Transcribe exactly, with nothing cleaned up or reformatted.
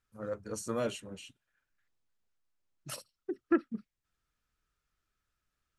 بجد، بس ماشي ماشي.